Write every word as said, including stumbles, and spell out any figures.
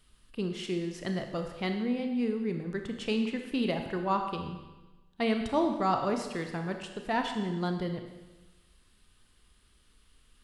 King Shoes, and that both Henry and you remember to change your feet after walking. I am told raw oysters are much the fashion in London at